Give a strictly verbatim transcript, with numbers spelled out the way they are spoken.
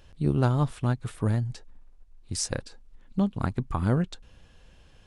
"You laugh like a friend," he said, "not like a pirate."